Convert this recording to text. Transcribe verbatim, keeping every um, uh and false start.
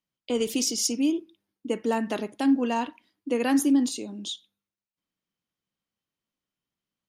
Edifici civil de planta rectangular de grans dimensions.